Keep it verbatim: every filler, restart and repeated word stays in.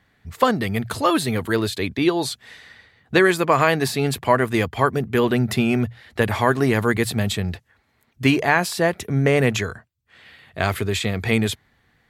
funding and closing of real estate deals. There is the behind-the-scenes part of the apartment building team that hardly ever gets mentioned. The asset manager. After the champagne is